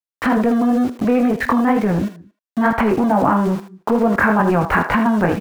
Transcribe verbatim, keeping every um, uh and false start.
सानदोंमोन बे मेचखौ नायगोन, नाथाय उनाव आं गुबुन खामानियाव थाबथानांबाय।